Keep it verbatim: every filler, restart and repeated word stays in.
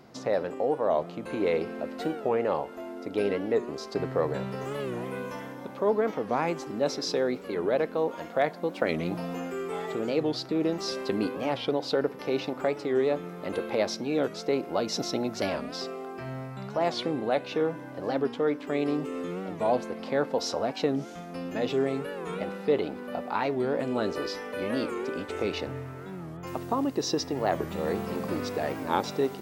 have an overall Q P A of two point oh to gain admittance to the program. The program provides the necessary theoretical and practical training to enable students to meet national certification criteria and to pass New York State licensing exams. Classroom lecture and laboratory training involves the careful selection, measuring, and fitting of eyewear and lenses unique to each patient. Ophthalmic Assisting Laboratory includes diagnostic